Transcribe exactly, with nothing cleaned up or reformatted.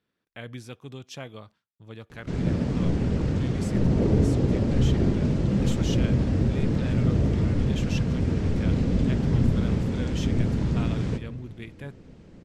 elbizakodottsága, vagy akár művészeti visszatértésével, de sose lép le erről a körülről, ugye sose tanulni kell, meg tudom felelő felelősséget vállalni, ugye a múltbéli tett,